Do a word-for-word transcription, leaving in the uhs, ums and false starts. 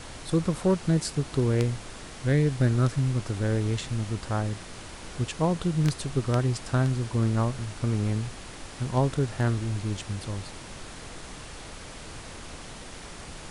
So the fortnight slipped away, varied by nothing but the variation of the tide, which altered Mister Peggotty's times of going out and coming in, and altered Ham's engagements also.